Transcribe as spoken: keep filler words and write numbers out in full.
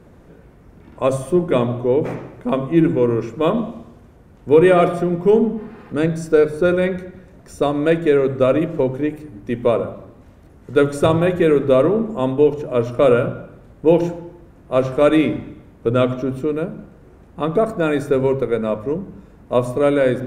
Աստծու կամքով կամ իր որոշմամբ, որի արդյունքում մենք ստեղծել ենք քսանմեկերորդ դարի փոքրիկ տիպարը։ Որտեղ քսանմեկերորդ դարում ամբողջ աշխարհը, ողջ աշխարհի բնակչությունը, անկախ նրանից թե որտեղ են ապրում, Ավստրալիայից